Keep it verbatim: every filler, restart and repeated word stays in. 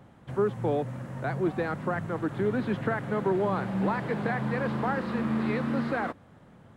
First pull, that was down track number two. This is track number one. Black Attack, Dennis Marson in the saddle.